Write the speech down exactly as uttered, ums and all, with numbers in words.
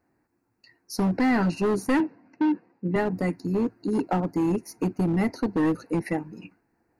Son père Josep Verdaguer i Ordeig était maître d'œuvre et fermier.